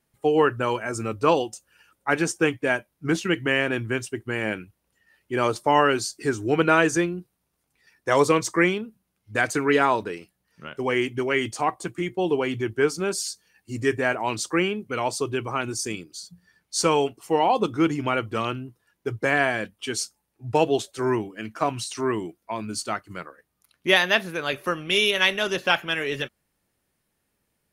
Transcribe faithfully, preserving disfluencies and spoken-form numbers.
forward, though, as an adult, I just think that Mister McMahon and Vince McMahon, you know, as far as his womanizing, that was on screen, that's in reality. Right. The way the way he talked to people, the way he did business, he did that on screen, but also did behind the scenes. So for all the good he might have done, the bad just bubbles through and comes through on this documentary. Yeah, and that's the thing. Like, for me, and I know this documentary isn't